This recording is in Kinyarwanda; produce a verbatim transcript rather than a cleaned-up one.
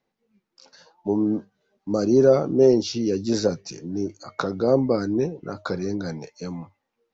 Mu marira menshi yagize ati “Ni akagambane n'akarengane M.